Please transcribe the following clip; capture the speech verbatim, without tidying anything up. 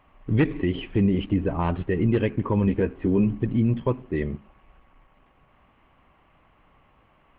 Witzig finde ich diese Art der indirekten Kommunikation mit Ihnen trotzdem.